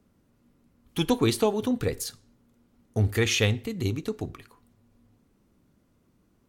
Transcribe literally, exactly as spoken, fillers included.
Tutto questo ha avuto un prezzo, un crescente debito pubblico.